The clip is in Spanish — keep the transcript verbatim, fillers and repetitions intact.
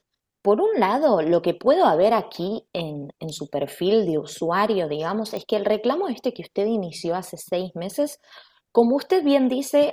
Por un lado, lo que puedo ver aquí en, en su perfil de usuario, digamos, es que el reclamo este que usted inició hace seis meses, como usted bien dice,